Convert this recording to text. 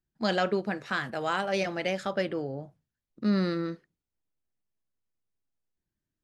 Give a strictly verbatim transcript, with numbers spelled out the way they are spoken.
เหมือนเราดูผ่านๆแต่ว่าเรายังไม่ได้เข้าไปดูอืม